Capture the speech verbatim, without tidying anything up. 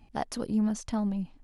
That's what you must tell me.